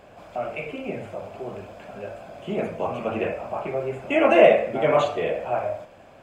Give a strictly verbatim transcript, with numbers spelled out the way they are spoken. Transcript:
あの駅員さんも当時って感じだった。駅員さんバキバキでバキバキです、ね、っていうので受けまして、はい、